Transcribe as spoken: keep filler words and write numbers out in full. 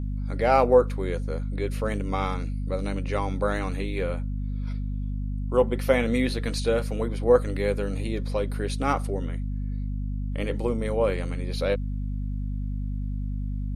a guy I worked with, a good friend of mine by the name of John Brown. He, uh, real big fan of music and stuff, and we was working together, and he had played Chris Knight for me, and it blew me away. I mean, he just